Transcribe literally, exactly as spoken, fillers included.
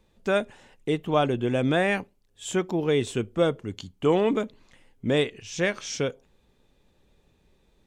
étoile de la mer, secourez ce peuple qui tombe, mais cherche